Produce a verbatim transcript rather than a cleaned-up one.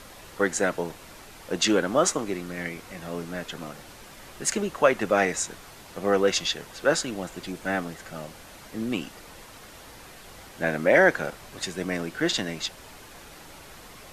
For example, a Jew and a Muslim getting married in holy matrimony. This can be quite divisive of a relationship, especially once the two families come and meet. Now in America, which is a mainly Christian nation,